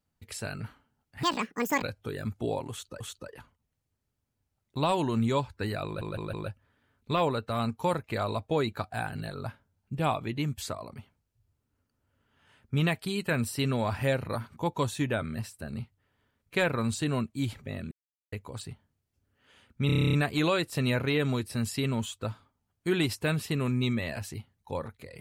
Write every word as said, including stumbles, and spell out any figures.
Eksän Herra on sorrettujen puolustaja. Laulun johtajalle lauletaan korkealla poikaäänellä Daavidin psalmi. Minä kiitän sinua, Herra, koko sydämestäni. Kerron sinun ihmeen tekosi. Minä iloitsen ja riemuitsen sinusta, ylistän sinun nimeäsi korkein.